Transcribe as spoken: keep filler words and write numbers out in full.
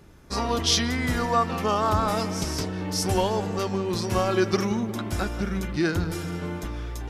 Разлучила нас, словно мы узнали друг о друге.